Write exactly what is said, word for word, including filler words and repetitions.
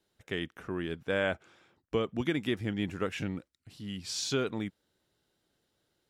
decade career there. But we're going to give him the introduction. He certainly